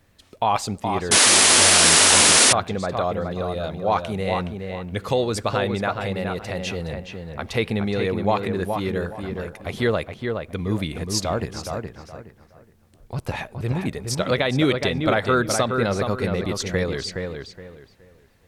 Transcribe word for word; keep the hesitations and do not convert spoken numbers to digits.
awesome theater. Awesome. And I was talking to my daughter, Amelia. I'm walking in. Nicole was behind me, not paying any attention. And I'm taking Amelia. We walk into the theater. Like, I hear like I hear like the movie had started. Started. What the heck? The movie didn't start. Like I knew it didn't, but I heard something. I was like, okay, maybe it's trailers.